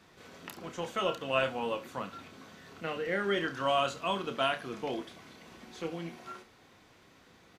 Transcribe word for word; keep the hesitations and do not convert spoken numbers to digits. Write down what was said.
which will fill up the live well up front. Now the aerator draws out of the back of the boat, so when